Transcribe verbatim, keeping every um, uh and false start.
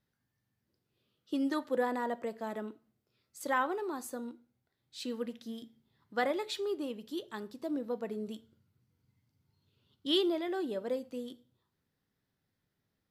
హిందూ పురాణాల ప్రకారం శ్రావణ మాసం శివుడికి వరలక్ష్మీదేవికి అంకితం ఇవ్వబడింది. ఈ నెలలో ఎవరైతే